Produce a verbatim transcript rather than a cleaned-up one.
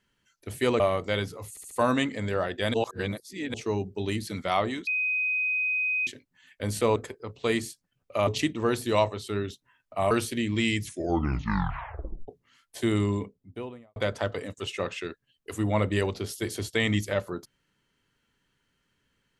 to feel uh, that is affirming in their identity and natural beliefs and values. And so a place, uh, chief diversity officers, uh, diversity leads for to building out that type of infrastructure if we want to be able to st- sustain these efforts.